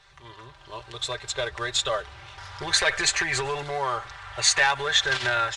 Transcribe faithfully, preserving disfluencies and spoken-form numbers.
Mm-hmm. Well, it looks like it's got a great start. It looks like this tree is a little more established and uh,